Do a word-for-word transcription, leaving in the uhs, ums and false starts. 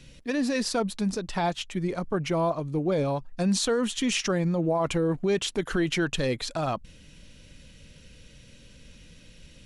It is a substance attached to the upper jaw of the whale and serves to strain the water which the creature takes up.